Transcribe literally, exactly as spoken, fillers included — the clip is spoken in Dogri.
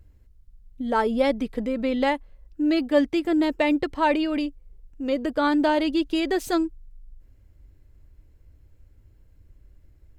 लाइयै दिखदे बेल्लै में गलती कन्नै पैंट फाड़ी ओड़ी। में दुकानदारै गी केह् दस्सङ?